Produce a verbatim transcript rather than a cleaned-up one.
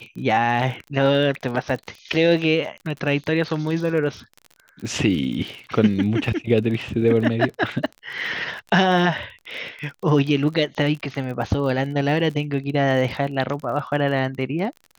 Ya, no te pasaste. Creo que nuestras historias son muy dolorosas. Sí, con muchas cicatrices de por medio. Ah, oye, Lucas, ¿sabes que se me pasó volando la hora? Tengo que ir a dejar la ropa abajo a la lavandería.